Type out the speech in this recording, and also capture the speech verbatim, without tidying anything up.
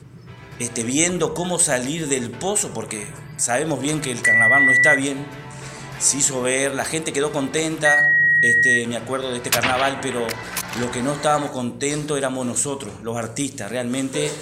este, viendo cómo salir del pozo, porque sabemos bien que el carnaval no está bien. Se hizo ver, la gente quedó contenta, este, me acuerdo de este carnaval, pero lo que no estábamos contentos éramos nosotros, los artistas, realmente.